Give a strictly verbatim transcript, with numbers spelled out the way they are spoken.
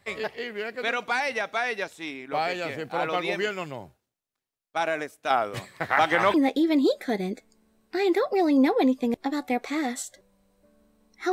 Y, y pero para ella, para ella sí. Para ella sí, pero para el gobierno no. Para el Estado. Para que no... Even he couldn't. I don't really know anything about their past.